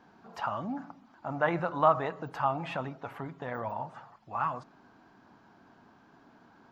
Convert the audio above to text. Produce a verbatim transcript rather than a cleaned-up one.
tongue, and they that love it, the tongue, shall eat the fruit thereof. Wow.